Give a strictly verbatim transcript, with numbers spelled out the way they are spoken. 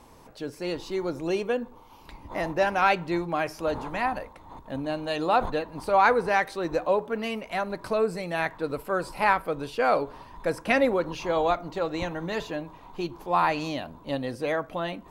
to see if she was leaving, and then I'd do my Sledge-O-Matic. And then they loved it. And so I was actually the opening and the closing act of the first half of the show, because Kenny wouldn't show up until the intermission. He'd fly in in his airplane.